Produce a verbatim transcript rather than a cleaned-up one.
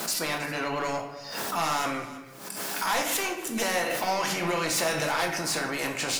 expanded it a little. Um, I think that all he really said that I'd consider to be interesting